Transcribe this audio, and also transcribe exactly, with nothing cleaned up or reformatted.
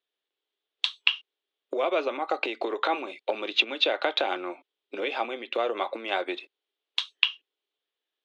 Wabazamu akakeekuro kamwe omuri kimwe kya kataano nooyihamu emitwaro makumi abiri.